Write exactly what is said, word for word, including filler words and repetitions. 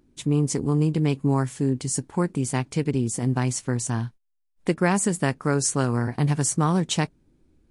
which means it will need to make more food to support these activities and vice versa. The grasses that grow slower and have a smaller check